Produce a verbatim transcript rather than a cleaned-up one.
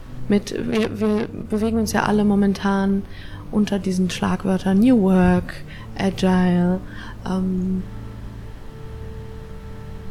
Mit, wir, wir bewegen uns ja alle momentan unter diesen Schlagwörtern New Work, Agile, ähm,